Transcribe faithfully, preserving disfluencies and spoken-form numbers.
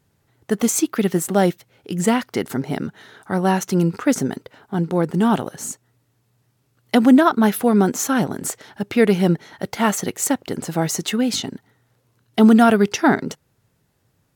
that the secret of his life exacted from him our lasting imprisonment on board the Nautilus? And would not my four-month silence appear to him a tacit acceptance of our situation? And would not a return